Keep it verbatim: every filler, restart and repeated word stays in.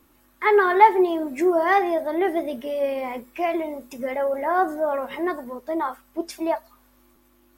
Aneɣlaf n yimjuɛ ad iḍleb deg ɛekkal n tegrawla ad ruḥen ad bbuṭin ɣef Bu Tefliqa.